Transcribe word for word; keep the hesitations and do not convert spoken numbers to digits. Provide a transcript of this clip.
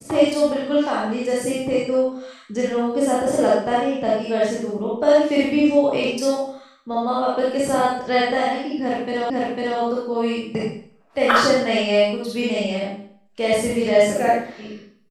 थे जो बिल्कुल फैमिली जैसे ही थे, तो जिन लोगों के साथ ऐसा लगता नहीं था कि घर से दूर हो, पर फिर भी वो एक जो मम्मा पापा के साथ रहता है ना कि घर पे रहो घर पे रहो तो कोई टेंशन नहीं है, कुछ भी नहीं है, कैसे भी रह सकते। एग्जैक्टली।